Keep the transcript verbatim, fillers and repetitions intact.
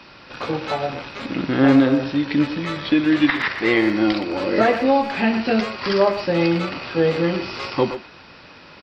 And as you can see, Shinra is there now. Cycle Penta Pyroxane fragrance. Hope